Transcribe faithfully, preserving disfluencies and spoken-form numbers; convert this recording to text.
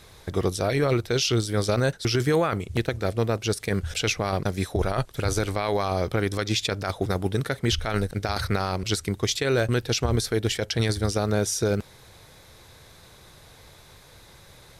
tego rodzaju, ale też związane z żywiołami. Nie tak dawno nad Brzeskiem przeszła wichura, która zerwała prawie dwadzieścia dachów na budynkach mieszkalnych, dach na Brzeskim kościele. My też mamy swoje doświadczenia związane z